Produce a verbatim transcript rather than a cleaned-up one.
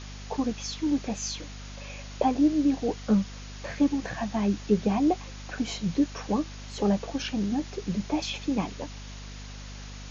Correction notation. Palais numéro un. Très bon travail égale plus deux points sur la prochaine note de tâche finale.